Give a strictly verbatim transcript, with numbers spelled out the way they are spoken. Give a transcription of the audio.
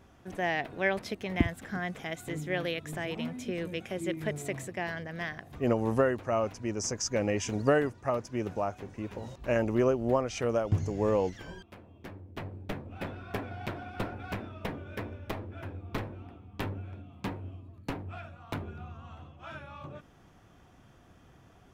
The World Chicken Dance Contest is really exciting too because it puts Siksika on the map. You know, we're very proud to be the Siksika Nation, very proud to be the Blackfoot people, and we want to share that with the world.